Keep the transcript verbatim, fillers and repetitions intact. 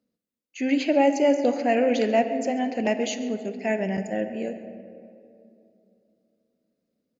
جوری که بعضی از دخترها رژ لب میزنن تا لبشون بزرگتر به نظر بیاد.